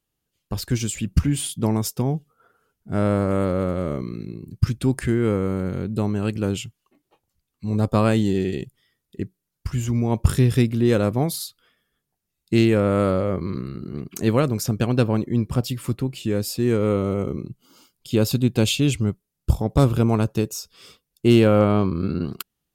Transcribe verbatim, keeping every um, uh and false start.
parce que je suis plus dans l'instant euh, plutôt que euh, dans mes réglages. Mon appareil est, est plus ou moins pré-réglé à l'avance. Et, euh, et voilà, donc ça me permet d'avoir une, une pratique photo qui est assez, euh, qui est assez détachée. Je me prends pas vraiment la tête. Et, euh,